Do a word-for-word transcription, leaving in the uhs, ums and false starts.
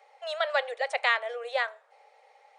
นี่มันวันหยุดราชการนะรู้หรือยัง